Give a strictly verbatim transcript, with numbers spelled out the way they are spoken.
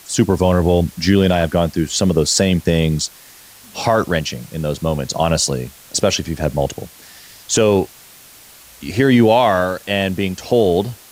super vulnerable. Julie and I have gone through some of those same things, heart-wrenching in those moments, honestly, especially if you've had multiple. So here you are and being told